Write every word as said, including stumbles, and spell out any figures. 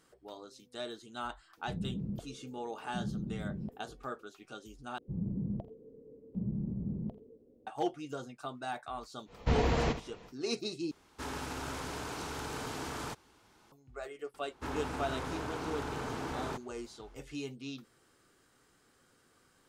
well, is he dead, is he not? I think Kishimoto has him there as a purpose because he's not. I hope he doesn't come back on some shit, please. I'm ready to fight the good fight like he went through it his own way, so if he indeed